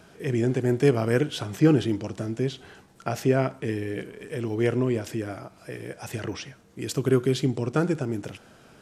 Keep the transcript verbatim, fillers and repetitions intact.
evidentemente va a haber sanciones importantes hacia eh, el gobierno y hacia, eh, hacia Rusia. Y esto creo que es importante también trasladar.